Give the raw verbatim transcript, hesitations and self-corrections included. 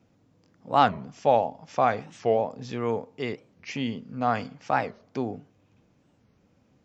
one four five four zero eight three nine five two